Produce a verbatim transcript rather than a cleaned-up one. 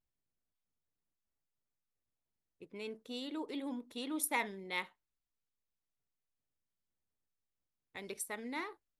اتنين كيلو إلهم كيلو سمنة. عندك سمنة؟